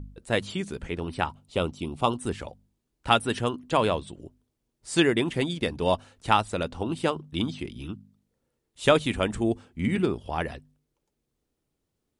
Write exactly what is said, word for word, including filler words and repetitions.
在妻子陪同下向警方自首。他自称赵耀祖，次日凌晨一点多掐死了同乡林雪莹。消息传出，舆论哗然。